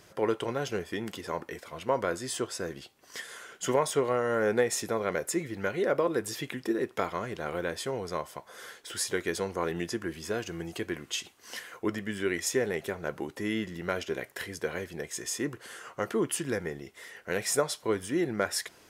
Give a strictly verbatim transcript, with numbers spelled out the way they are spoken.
pour le tournage d'un film qui semble étrangement basé sur sa vie. Souvent sur un incident dramatique, Ville-Marie aborde la difficulté d'être parent et la relation aux enfants. C'est aussi l'occasion de voir les multiples visages de Monica Bellucci. Au début du récit, elle incarne la beauté, l'image de l'actrice de rêve inaccessible, un peu au-dessus de la mêlée. Un accident se produit et le masque